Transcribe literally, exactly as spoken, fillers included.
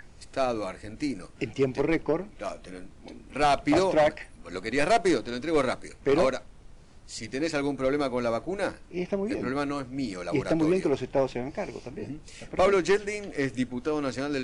Estado argentino. En tiempo récord. Claro, te lo, rápido. Lo querías rápido, te lo entrego rápido. Pero, ahora, si tenés algún problema con la vacuna, está muy bien. El problema no es mío, laboratorio. Y está muy bien que los estados se hagan cargo también. Uh-huh. Pablo Yeldin es diputado nacional del